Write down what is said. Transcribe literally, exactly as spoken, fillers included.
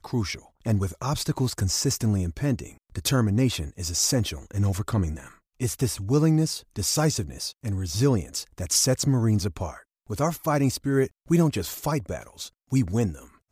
crucial. And with obstacles consistently impending, determination is essential in overcoming them. It's this willingness, decisiveness, and resilience that sets Marines apart. With our fighting spirit, we don't just fight battles, we win them.